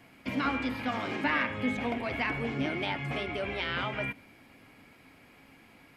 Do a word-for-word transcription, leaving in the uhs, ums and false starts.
Maldições, factos com coisa ruim, meu neto vendeu minha alma.